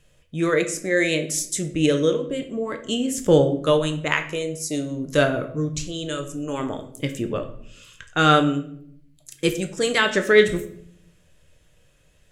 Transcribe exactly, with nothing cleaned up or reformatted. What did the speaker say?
your experience to be a little bit more easeful going back into the routine of normal, if you will. Um, if you cleaned out your fridge before,